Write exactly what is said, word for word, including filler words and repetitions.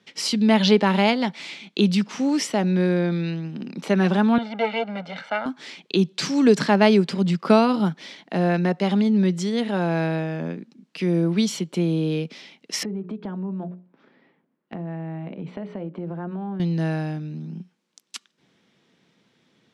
submergée par elle. Et du coup, ça me, ça m'a vraiment libérée de me dire ça. Et tout le travail autour du corps euh, m'a permis de me dire euh, que oui, c'était, ce n'était qu'un moment. Euh, et ça, ça a été vraiment une... Euh,